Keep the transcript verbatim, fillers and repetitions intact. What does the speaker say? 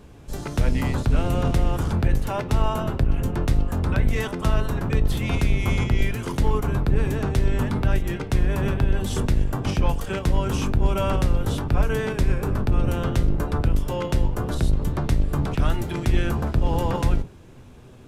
ولی زخم تبر نه یه قلب تیر خورده، نه یه قسم شاخه هاش پر از پر پرنده هاست، کندوی پای